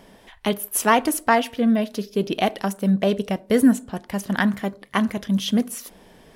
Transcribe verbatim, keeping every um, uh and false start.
Als zweites Beispiel möchte ich dir die Ad aus dem Baby Gut Business Podcast von Ann-Kathrin Schmitz